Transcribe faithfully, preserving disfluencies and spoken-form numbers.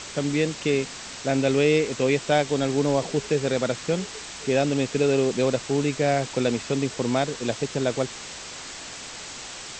también que la Andalue todavía está con algunos ajustes de reparación, quedando el Ministerio de, de Obras Públicas con la misión de informar en la fecha en la cual